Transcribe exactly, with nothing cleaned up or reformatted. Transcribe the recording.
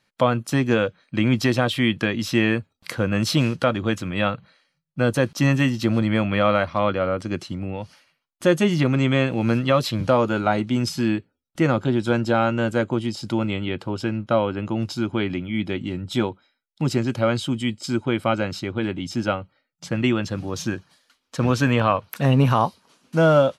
包含这个领域接下去的一些可能性到底会怎么样。那在今天这期节目里面，我们要来好好聊聊这个题目哦。在这期节目里面，我们邀请到的来宾是电脑科学专家，那在过去十多年也投身到人工智慧领域的研究，目前是台湾数据智慧发展协会的理事长陈立文陈博士。陈博士你好。哎，你好。那